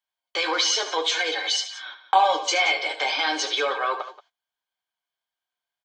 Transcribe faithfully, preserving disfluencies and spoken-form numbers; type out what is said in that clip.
They were simple traitors, all dead at the hands of your robot.